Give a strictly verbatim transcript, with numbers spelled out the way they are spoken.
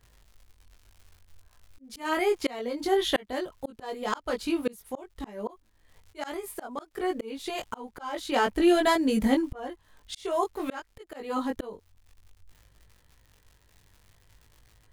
જ્યારે Challenger shuttle ઉતર્યા પછી વિસ્ફોટ થયો ત્યારે સમગ્ર દેશે અવકાશયાત્રીઓના નિધન પર શોક વ્યક્ત કર્યો હતો.